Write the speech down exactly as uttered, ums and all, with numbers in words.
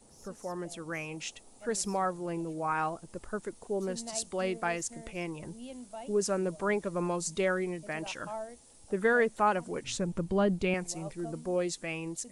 performance arranged, Chris marveling the while at the perfect coolness displayed by his companion, who was on the brink of a most daring adventure, the very thought of which sent the blood dancing through the boy's veins